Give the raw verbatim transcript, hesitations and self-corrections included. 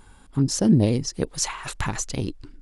On Sundays, it was half past eight.